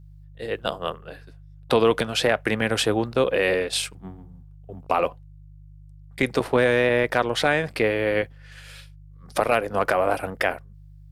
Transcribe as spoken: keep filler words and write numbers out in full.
Eh, no, no, todo lo que no sea primero o segundo es un, un palo. Quinto fue Carlos Sainz, que Ferrari no acaba de arrancar.